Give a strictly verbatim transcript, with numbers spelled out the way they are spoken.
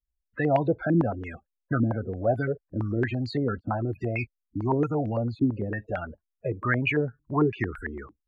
They all depend on you. No matter the weather, emergency, or time of day, you're the ones who get it done. At Grainger, we're here for you.